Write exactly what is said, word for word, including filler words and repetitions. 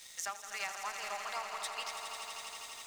Esautorii armatei române au mulțumit